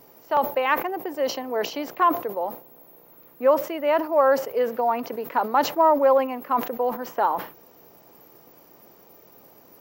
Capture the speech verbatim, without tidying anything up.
herself back in the position where she's comfortable, you'll see that horse is going to become much more willing and comfortable herself.